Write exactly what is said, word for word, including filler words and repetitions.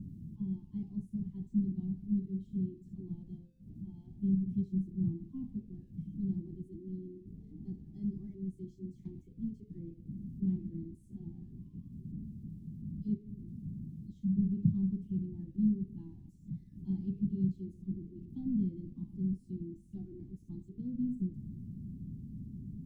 Uh, I also had to nego- negotiate a lot of uh, the implications of nonprofit work. You know, what does it mean that an organization is trying to integrate migrants? Uh, it, should we be complicating our view of that? Uh, A P D H is publicly funded and often assumes government responsibilities and